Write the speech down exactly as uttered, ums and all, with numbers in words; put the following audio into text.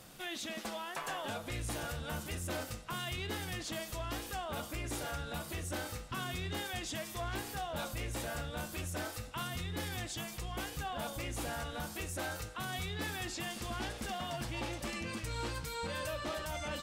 Llegando. La pizza, la pizza. Ahí de vez en cuando. La pizza, la pizza. Ahí de vez en cuando. La pizza, la pizza. Ahí de vez en cuando. La pizza, la pizza. Ahí de vez en cuando. Pero con la